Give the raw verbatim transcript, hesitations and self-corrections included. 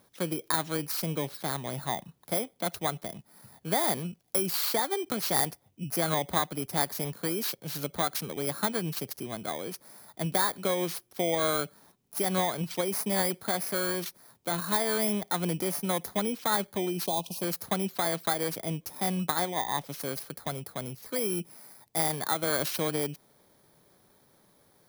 for the average single-family home. Okay, that's one thing. Then, a seven percent general property tax increase. This is approximately one hundred sixty-one dollars. And that goes for general inflationary pressures, the hiring of an additional twenty-five police officers, twenty firefighters, and ten bylaw officers for twenty twenty-three, and other assorted